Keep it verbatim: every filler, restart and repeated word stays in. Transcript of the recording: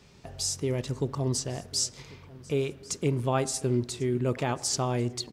theoretical concepts, it invites them to look outside